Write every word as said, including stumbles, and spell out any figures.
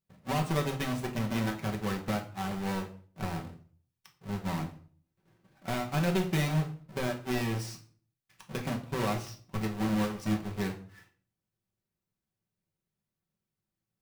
lots of other things that can be in that category, but I will um, move on. Uh, another thing that is that can pull us, I'll give one more example here.